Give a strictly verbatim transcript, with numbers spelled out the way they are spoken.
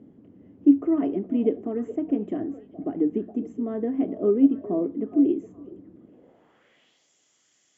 He cried and pleaded for a second chance, but the victim's mother had already called the police.